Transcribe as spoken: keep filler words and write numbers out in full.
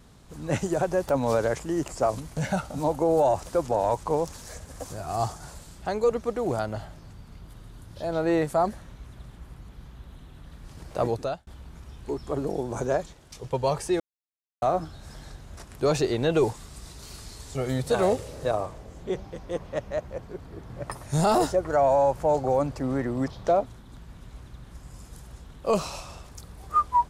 Ja, dette må være slitsomt. Ja. Må gå att og bak. Og... Ja. Hvor går du på do henne? En av de fem? Der borte? Bort på låva der. Og på baksiden? Ja. Du har ikke innedo? Så du er utedo? Ja. Det er ikke bra å få gå en tur ut da. Oh.